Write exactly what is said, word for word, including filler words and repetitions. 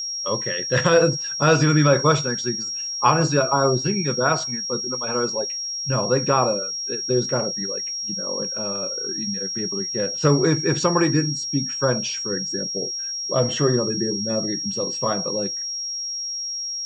Okay, that, that was going to be my question actually, because honestly, I, I was thinking of asking it, but then in my head I was like, no, they gotta, there's gotta be like, you know, uh, you know, be able to get. So if if somebody didn't speak French, for example, I'm sure you know they'd be able to navigate themselves fine, but like